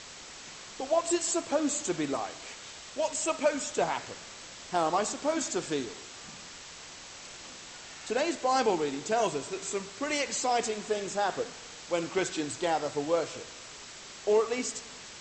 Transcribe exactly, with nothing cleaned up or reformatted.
But what's it supposed to be like? What's supposed to happen? How am I supposed to feel? Today's Bible reading tells us that some pretty exciting things happen when Christians gather for worship. Or at least